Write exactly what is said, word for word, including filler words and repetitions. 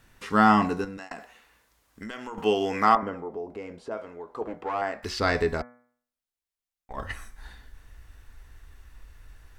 round, and then that memorable, not memorable Game seven where Kobe Bryant decided uh, more.